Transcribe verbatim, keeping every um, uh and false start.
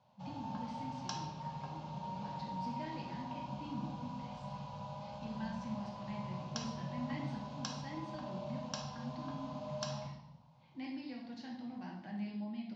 di qualsiasi linguaggio musicale e anche di nuovi testi. Il massimo esponente di questa tendenza fu senza dubbio Antonín Dvořák. Nel milleottocentonovanta, nel momento